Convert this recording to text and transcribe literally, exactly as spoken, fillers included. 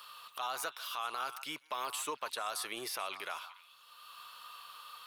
قازق خانات کی پانچ سو پچاسویں سالگرہ۔